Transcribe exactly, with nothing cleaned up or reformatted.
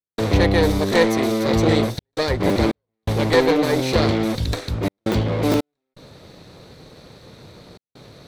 שקל וחצי חצוי בית לגבר לאישה.